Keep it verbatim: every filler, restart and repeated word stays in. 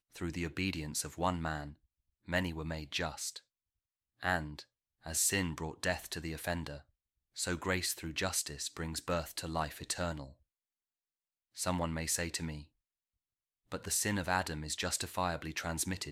through the obedience of one man, many were made just. And, as sin brought death to the offender, so grace through justice brings birth to life eternal. Someone may say to me, but the sin of Adam is justifiably transmitted